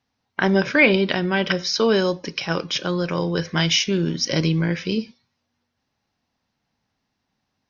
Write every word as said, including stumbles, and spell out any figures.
I'm afraid I might have soiled the couch a little with my shoes, Eddie Murphy.